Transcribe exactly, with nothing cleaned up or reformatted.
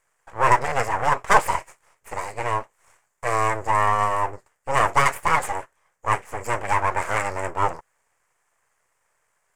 what I mean is I want perfect today, you know, and, um, you know, if that's faster, like, for example, I got my behind him in a bottle.